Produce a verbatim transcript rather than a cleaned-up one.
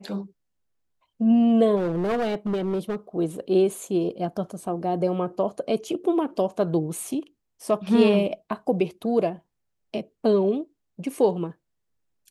Não, não é a me mesma coisa. Esse é a torta salgada, é uma torta é tipo uma torta doce, só que Hum. é a cobertura é pão de forma.